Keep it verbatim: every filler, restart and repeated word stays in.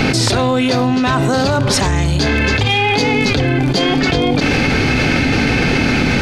Sew your mouth up tight.